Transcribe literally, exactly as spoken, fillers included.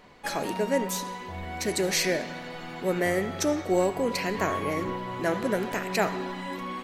考一个问题，这就是我们中国共产党人能不能打仗？